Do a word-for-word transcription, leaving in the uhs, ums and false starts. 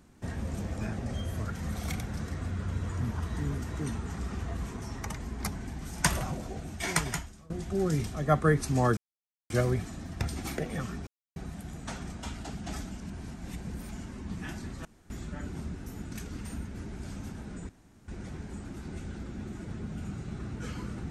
Oh boy, I got brakes margin, Joey. Damn.